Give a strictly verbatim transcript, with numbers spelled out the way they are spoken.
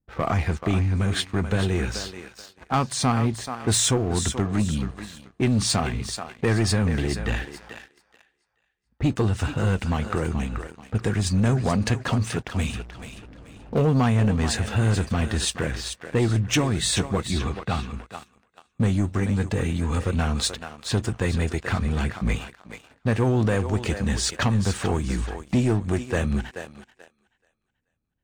for I have been most rebellious. Outside, the sword bereaves. Inside, there is only death. People have heard my groaning, but there is no one to comfort me. All my enemies have heard of my distress. They rejoice at what you have done. May you bring the day you have announced, so that they may become like me. Let all their wickedness come before you. Deal with them